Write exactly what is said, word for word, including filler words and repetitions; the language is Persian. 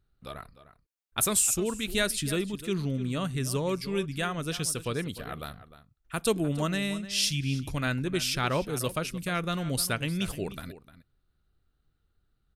دارن. اصلا سرب یکی از چیزایی بود که رومی‌ها هزار جور دیگه هم ازش استفاده می‌کردن. حتی به عنوان شیرین کننده به شراب اضافهش می‌کردن و مستقیم می‌خوردن.